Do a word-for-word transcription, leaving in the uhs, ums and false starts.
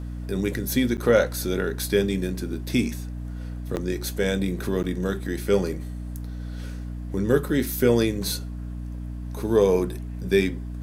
and we can see the cracks that are extending into the teeth from the expanding corroding mercury filling. When mercury fillings corrode, they